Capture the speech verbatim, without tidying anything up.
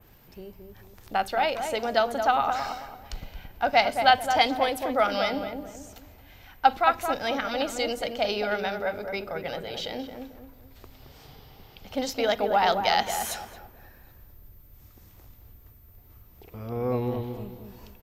That's right, that's right. Sigma, Delta, Delta Tau. Tau. Okay, okay, so that's, so that's ten, ten points for Bronwyn. Approximately how many students at K U are a member of a Greek organization? It can just be like a wild guess. Um,